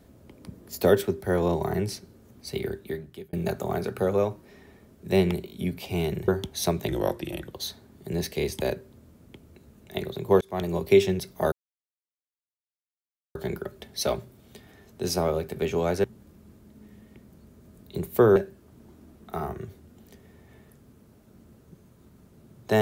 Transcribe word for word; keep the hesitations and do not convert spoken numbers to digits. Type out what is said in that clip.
It starts with parallel lines. Say you're, you're given that the lines are parallel. Then you can learn something about the angles. In this case, that angles in corresponding locations are congruent. So this is how I like to visualize it. Infer um,